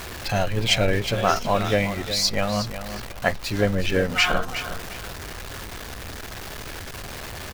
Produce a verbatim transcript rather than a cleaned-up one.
تغییر شرایط فعال یا انگلیسیان اکتیو مژر میشه.